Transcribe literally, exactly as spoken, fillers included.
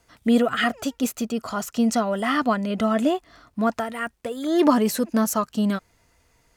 मेरो आर्थिक स्थिति खस्किन्छ होला भन्ने डरले म त रातैभरि सुत्न सकिनँ।